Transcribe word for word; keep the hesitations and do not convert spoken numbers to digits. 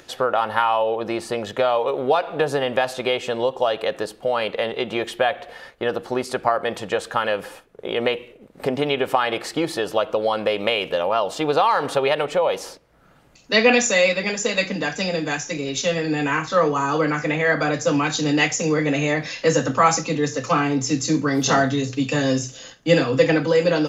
Expert on how these things go. What does an investigation look like at this point? And do you expect, you know, the police department to just kind of you know, make continue to find excuses like the one they made that, oh, well, she was armed, so we had no choice? They're going to say they're going to say they're conducting an investigation, and then after a while, we're not going to hear about it so much. And the next thing we're going to hear is that the prosecutors declined to to bring charges because, you know, they're going to blame it on the